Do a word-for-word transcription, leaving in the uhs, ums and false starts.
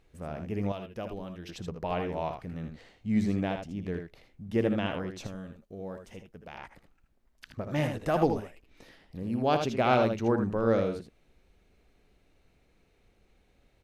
uh, getting a lot of double unders to the body lock and then using that to either get a mat return or take the back. But man, the double leg, you know, you watch a guy like Jordan Burroughs,